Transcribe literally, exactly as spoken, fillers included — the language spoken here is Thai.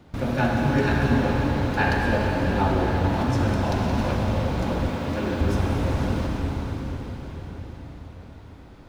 กรรมการผู้บริหารทั้งหมดแปดคนเราทำส่วนของทั้งหมดจะเหลืออยู่สองคน